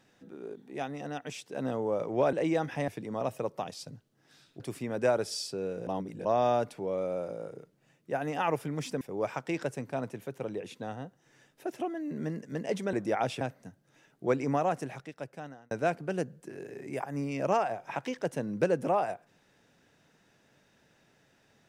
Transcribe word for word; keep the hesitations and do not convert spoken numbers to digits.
يعني أنا عشت أنا والأيام حياة في الإمارات ثلاثة عشر سنة، وفي مدارس الإمارات، ويعني أعرف المجتمع. وحقيقة كانت الفترة اللي عشناها فترة من من من أجمل التي عاشتنا. والإمارات الحقيقة كان ذاك بلد يعني رائع، حقيقة بلد رائع.